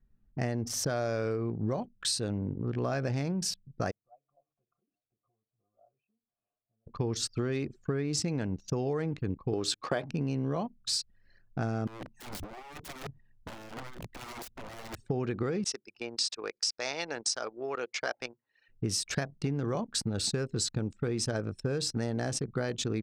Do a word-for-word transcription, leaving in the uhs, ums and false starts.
And so rocks and little overhangs, they break off the cliffs because of erosion. Of course, three, freezing and thawing can cause cracking in rocks. Um, four degrees, it begins to expand, and so water trapping is trapped in the rocks, and the surface can freeze over first, and then as it gradually